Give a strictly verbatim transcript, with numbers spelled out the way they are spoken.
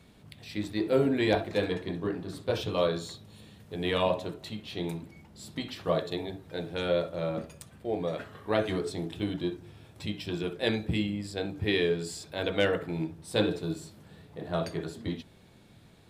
She's the only academic in Britain to specialise in the art of teaching speech writing, and her uh, former graduates included teachers of M Ps and peers and American senators in how to give a speech.